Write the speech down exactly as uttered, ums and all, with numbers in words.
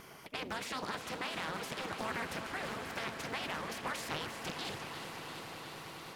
a bushel of tomatoes in order to prove that tomatoes were safe to eat.